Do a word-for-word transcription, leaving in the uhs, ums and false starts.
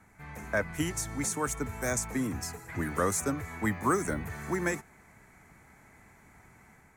At Pete's, we source the best beans. We roast them, we brew them, we make